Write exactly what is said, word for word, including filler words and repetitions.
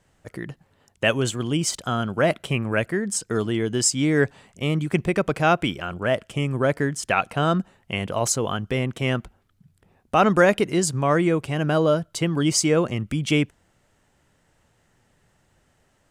record that was released on Rat King Records earlier this year, and you can pick up a copy on rat king records dot com and also on Bandcamp. Bottom bracket is Mario Canamella, Tim Riccio, and B J